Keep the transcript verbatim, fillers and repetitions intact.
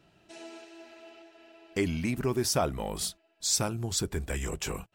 El libro de Salmos, Salmo setenta y ocho.